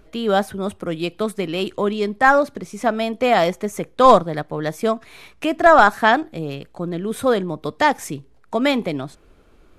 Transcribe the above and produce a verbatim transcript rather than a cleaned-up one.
unos proyectos de ley orientados precisamente a este sector de la población que trabajan eh, con el uso del mototaxi. Coméntenos.